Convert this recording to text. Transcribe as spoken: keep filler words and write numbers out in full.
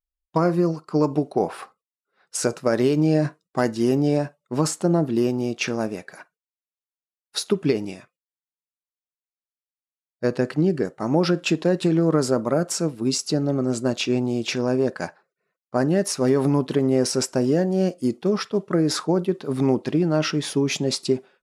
Павел Клобуков. Сотворение, падение, восстановление человека. Вступление. Эта книга поможет читателю разобраться в истинном назначении человека, понять свое внутреннее состояние и то, что происходит внутри нашей сущности,